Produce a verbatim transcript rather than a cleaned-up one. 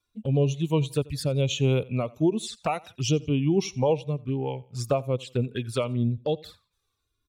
o możliwość zapisania się na kurs, tak żeby już można było zdawać ten egzamin od